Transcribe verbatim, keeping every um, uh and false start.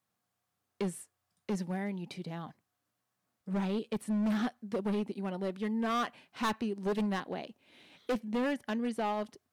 is is wearing you two down, right? It's not the way that you want to live. You're not happy living that way. If there is unresolved